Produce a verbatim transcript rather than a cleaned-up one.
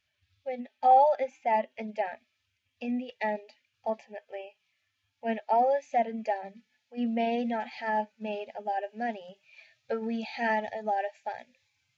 When all is said and done, in the end, ultimately, when all is said and done, we may not have made a lot of money, but we had a lot of fun.